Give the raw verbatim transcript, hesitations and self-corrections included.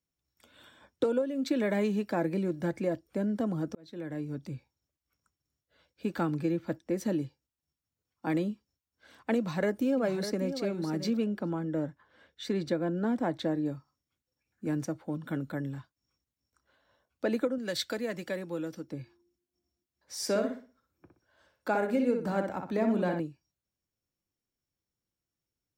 टोलोलिंगची लढाई ही कारगिल युद्धातली अत्यंत महत्त्वाची लढाई होती. ही कामगिरी फत्ते झाली आणि आणि भारतीय वायुसेनेचे माजी विंग कमांडर श्री जगन्नाथ आचार्य यांचा फोन खणखणला. पलीकडून लष्करी अधिकारी बोलत होते. सर, कारगिल युद्धात आपल्या मुलांनी